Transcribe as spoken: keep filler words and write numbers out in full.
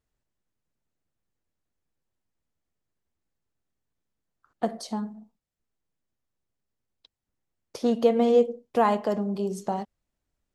अच्छा। ठीक है, मैं ये ट्राई करूंगी इस बार।